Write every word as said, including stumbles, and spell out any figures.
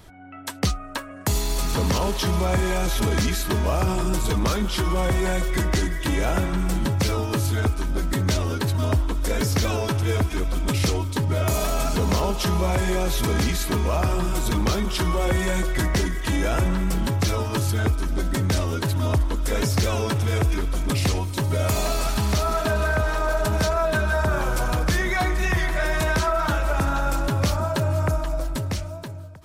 Замалчивая свои слова, заманчивая, как океан, летела свету, догоняла тьма, пока искал ответ, я тут нашел тебя. Замалчивая свои слова, заманчивая, как океан, летела свету, догоняла тьма, пока искал ответ, я тут нашел тебя.